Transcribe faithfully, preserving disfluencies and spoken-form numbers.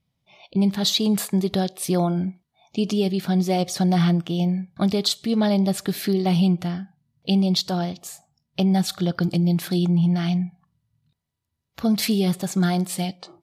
In den verschiedensten Situationen, die dir wie von selbst von der Hand gehen. Und jetzt spür mal in das Gefühl dahinter, in den Stolz, in das Glück und in den Frieden hinein. Punkt vier ist das Mindset.